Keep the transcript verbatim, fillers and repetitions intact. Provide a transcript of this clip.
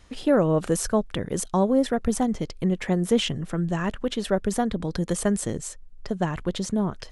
The hero of the sculptor is always represented in a transition from that which is representable to the senses to that which is not.